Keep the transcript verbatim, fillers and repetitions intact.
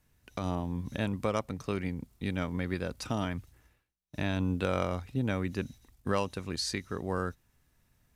um, and but up including, you know, maybe that time. And, uh, you know, he did relatively secret work.